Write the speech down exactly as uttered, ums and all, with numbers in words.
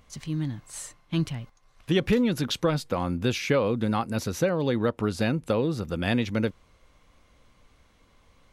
It's a few minutes. Hang tight. The opinions expressed on this show do not necessarily represent those of the management of